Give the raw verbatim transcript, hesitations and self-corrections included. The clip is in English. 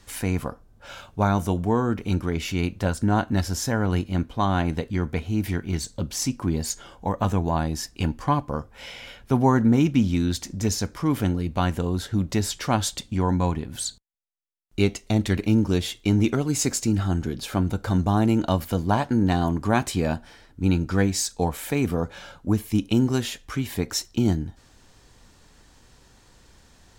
favor. While the word ingratiate does not necessarily imply that your behavior is obsequious or otherwise improper, the word may be used disapprovingly by those who distrust your motives. It entered English in the early sixteen hundreds from the combining of the Latin noun gratia, meaning grace or favor, with the English prefix in.